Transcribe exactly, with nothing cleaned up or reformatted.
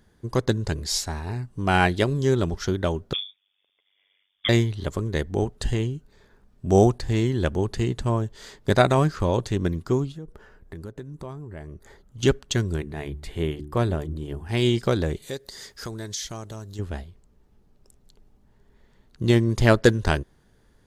có tinh thần xả mà giống như là một sự đầu tư. Đây là vấn đề bố thí. Bố thí là bố thí thôi. Người ta đói khổ thì mình cứu giúp. Đừng có tính toán rằng giúp cho người này thì có lợi nhiều hay có lợi ít. Không nên so đo như vậy. Nhưng theo tinh thần